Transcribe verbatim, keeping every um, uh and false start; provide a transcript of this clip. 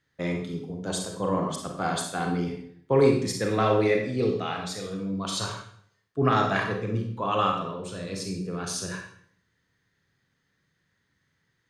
henkiin, kun tästä koronasta päästään, niin poliittisten laulujen iltaan. Siellä oli muun muassa Punatähdet ja Mikko Alatalo usein esiintymässä.